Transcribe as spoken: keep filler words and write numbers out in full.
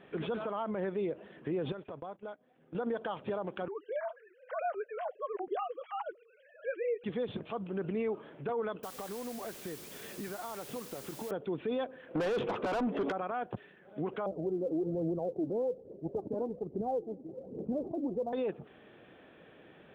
الجلسة العامة هذه هي جلسة باطلة، لم يقع احترام القانون. كيفاش تحب نبنيو دولة بتاع قانون ومؤسسات إذا أعلى سلطة في الكرة التونسية ما هيش تحترم في القرارات والعقوبات وتحترم في الجمعيات؟ كيفاش تحبوا الجمعيات؟